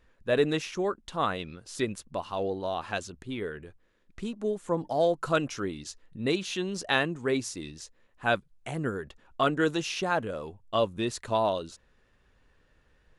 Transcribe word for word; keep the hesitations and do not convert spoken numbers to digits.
that in the short time since Baha'u'llah has appeared, people from all countries, nations, and races have entered under the shadow of this cause.